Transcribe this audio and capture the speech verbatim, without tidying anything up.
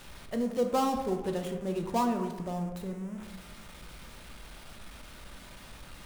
and that the bar thought that I should make inquiries about him.